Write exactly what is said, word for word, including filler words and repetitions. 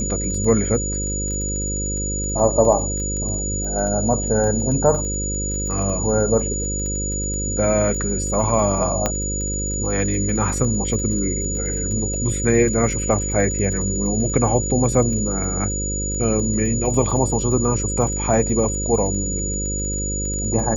بتاعت الاسبوع اللي فات؟ اه طبعا. آه ماتش الانتر اه وبرشلونه. ده ك- الصراحة آه يعني من أحسن الماتشات ال- من نص نهائي اللي أنا شفتها في حياتي يعني، وممكن أحطه مثلا آه، آه، من أفضل خمس ماتشات اللي أنا شفتها في حياتي بقى في الكورة عموما يعني. دي